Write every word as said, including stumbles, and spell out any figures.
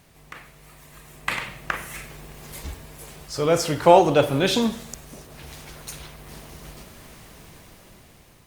So let's recall the definition.